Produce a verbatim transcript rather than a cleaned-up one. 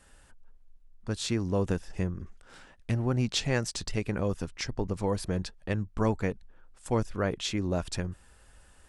But she loatheth him, and when he chanced to take an oath of triple divorcement, and broke it, forthright she left him.